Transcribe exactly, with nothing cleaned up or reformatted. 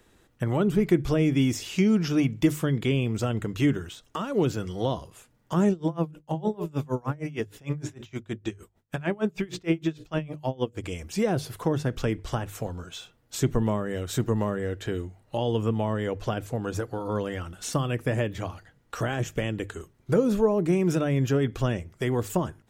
And once we could play these hugely different games on computers, I was in love. I loved all of the variety of things that you could do. And I went through stages playing all of the games. Yes, of course I played platformers. Super Mario, Super Mario two, all of the Mario platformers that were early on, Sonic the Hedgehog, Crash Bandicoot. Those were all games that I enjoyed playing. They were fun.